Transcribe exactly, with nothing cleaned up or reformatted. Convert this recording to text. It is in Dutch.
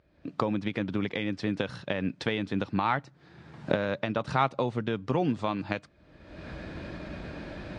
Komend weekend bedoel ik eenentwintig en tweeëntwintig maart. Uh, en dat gaat over de bron van het